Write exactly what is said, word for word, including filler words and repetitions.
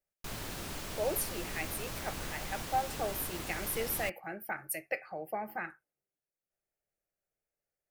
保持孩子及鞋盒乾燥是減少細菌繁殖的好方法。